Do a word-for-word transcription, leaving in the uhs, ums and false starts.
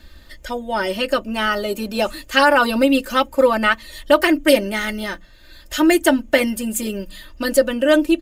ถวายให้กับงานเลยทีเดียวถ้าเรายังไม่มีครอบครัวนะแล้วการเปลี่ยนงานเนี่ยถ้าไม่จำเป็นจริงๆมันจะเป็นเรื่องที่